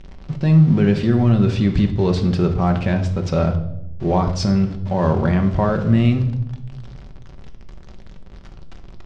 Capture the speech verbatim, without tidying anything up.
thing, but if you're one of the few people listening to the podcast that's a Wattson or a Rampart main,